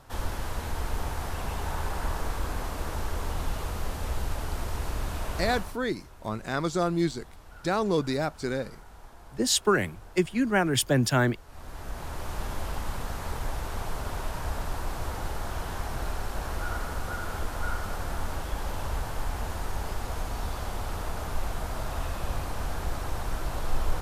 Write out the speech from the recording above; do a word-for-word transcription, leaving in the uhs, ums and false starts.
Ad-free on Amazon Music. Download the app today. This spring, if you'd rather spend time